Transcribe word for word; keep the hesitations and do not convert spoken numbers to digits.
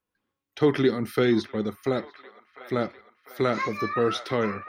Totally unfazed by the flap, flap, flap of the burst tire.